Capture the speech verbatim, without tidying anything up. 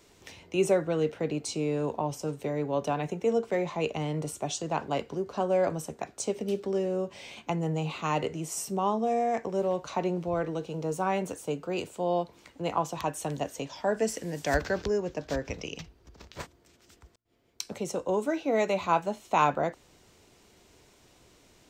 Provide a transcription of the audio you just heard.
These are really pretty too, also very well done. I think they look very high end, especially that light blue color, almost like that Tiffany blue. And then they had these smaller little cutting board looking designs that say Grateful. And they also had some that say Harvest in the darker blue with the burgundy. Okay, so over here they have the fabric.